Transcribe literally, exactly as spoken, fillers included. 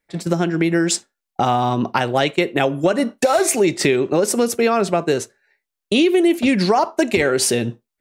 into the one hundred meters. Um, I like it. Now, what it does lead to, let's, let's be honest about this. Even if you drop the Garrison